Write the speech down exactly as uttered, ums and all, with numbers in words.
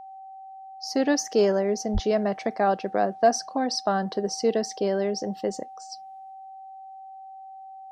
Pseudoscalars in geometric algebra thus correspond to the pseudoscalars in physics.